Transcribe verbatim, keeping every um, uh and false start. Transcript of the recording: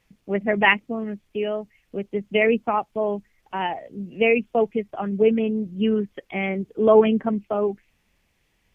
with her backbone of steel, with this very thoughtful, uh, very focused on women, youth, and low-income folks.